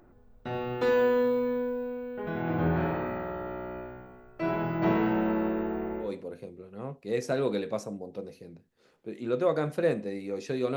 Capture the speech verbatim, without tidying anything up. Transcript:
Hoy, por ejemplo, ¿no? Que es algo que le pasa a un montón de gente. Y lo tengo acá enfrente, digo, yo digo, no.